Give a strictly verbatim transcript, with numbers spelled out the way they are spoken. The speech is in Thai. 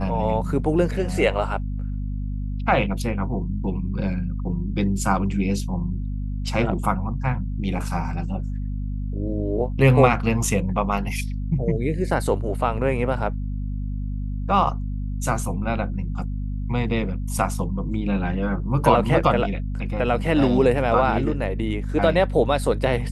อ๋อคือพวกเรื่องเครื่องเสียงเหรอครับใช่ครับใช่ครับผมผมเอ่อผมเป็น Sound Engineer ผมใช้หูฟังครับค่อนข้างมีราคาแล้วก็โอ้โหเรื่องโหมากเรื่องเสียงประมาณนี้ โหนี่คือสะสมหูฟังด้วยอย่างนี้ป่ะครับก็สะสมระดับหนึ่งครับไม่ได้แบบสะสมแบบมีหลายๆแบบเมื่อก่อนแต่เราแค่แต่เราเมื่อก่อนมีแหละแต่แค่แต่เราแค่เออรู้เลยใช่ไหมว่าตอนนี้คือรุ่นไหนดีคือใช่ตอนเนี้ยผมอะสนใจ